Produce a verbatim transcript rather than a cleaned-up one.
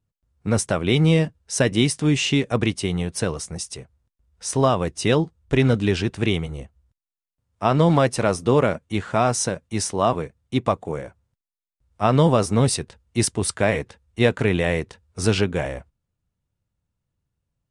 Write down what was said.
Наставления, содействующие обретению целостности. Слава тел принадлежит времени. Оно мать раздора и хаоса, и славы, и покоя. Оно возносит, испускает и окрыляет, зажигая.